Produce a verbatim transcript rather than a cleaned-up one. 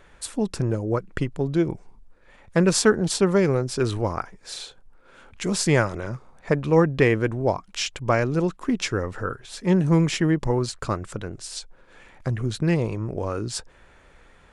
It's useful to know what people do, and a certain surveillance is wise. Josiana had Lord David watched by a little creature of hers, in whom she reposed confidence, and whose name was